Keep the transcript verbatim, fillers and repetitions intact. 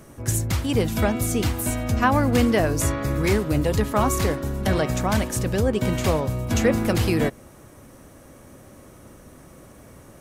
heated front seats, power windows, rear window defroster, electronic stability control, trip computer.